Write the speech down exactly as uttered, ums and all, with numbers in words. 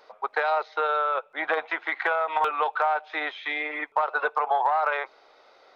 Putea să identificăm locații și parte de promovare.